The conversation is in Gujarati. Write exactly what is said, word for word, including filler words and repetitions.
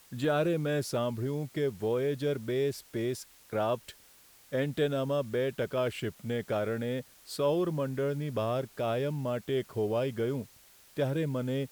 જ્યારે મેં સાંભળ્યું કે વોયેજર બે સ્પેસક્રાફ્ટ એન્ટેનામાં બે ટકા શિફ્ટને કારણે સૌર મંડળની બહાર કાયમ માટે ખોવાઈ ગયું, ત્યારે મને